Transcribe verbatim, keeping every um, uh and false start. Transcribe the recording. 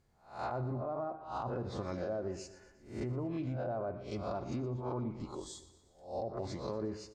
agrupaba a personalidades que no militaban en partidos políticos, opositores